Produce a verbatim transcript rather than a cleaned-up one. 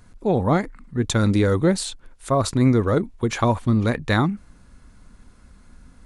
"All right," returned the ogress, fastening the rope which Halfman let down.